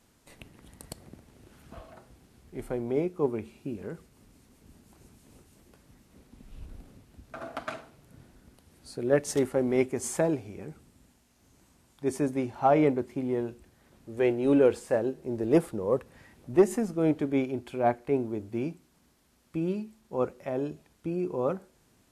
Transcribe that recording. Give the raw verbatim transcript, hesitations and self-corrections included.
if I make over here, so let's say if I make a cell here, this is the high endothelial venular cell in the lymph node, this is going to be interacting with the P or L, P or